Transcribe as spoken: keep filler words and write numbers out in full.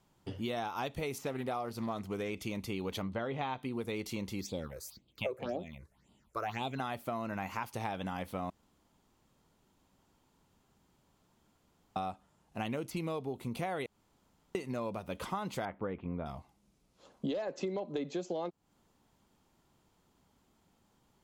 Yeah, I pay seventy dollars a month with A T and T, which I'm very happy with A T and T service. Can't okay. complain. But I have an iPhone, and I have to have an iPhone. Uh, and I know T-Mobile can carry it. I didn't know about the contract breaking, though. Yeah, T-Mobile, they just launched